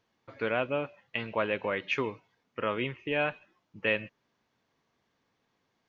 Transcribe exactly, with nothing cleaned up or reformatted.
Capturado en Gualeguaychú, provincia de Entre Ríos.